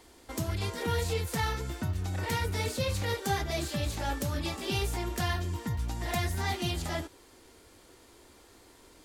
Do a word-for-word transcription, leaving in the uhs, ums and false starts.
Будет рощица, раз дощечка, два дощечка, будет лесенка, раз словечко.